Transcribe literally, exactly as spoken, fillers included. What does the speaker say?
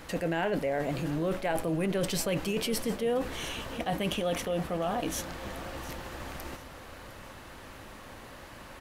took him out of there, and he looked out the windows just like Dietz used to do. I think he likes going for rides.